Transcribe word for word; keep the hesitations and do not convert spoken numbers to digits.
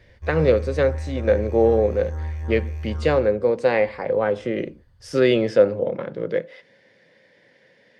当你有这项技能过后呢，也比较能够在海外去适应生活嘛，对不对？